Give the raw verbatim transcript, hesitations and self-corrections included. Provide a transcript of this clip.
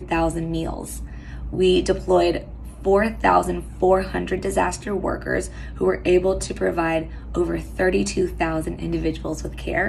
thousand meals. We deployed four thousand four hundred disaster workers who were able to provide over thirty-two thousand individuals with care.